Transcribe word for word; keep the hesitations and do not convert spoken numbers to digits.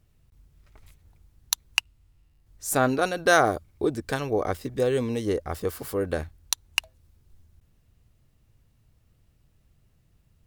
Sanda no da a odi kan wo afe biara mu no ye afe foforo da.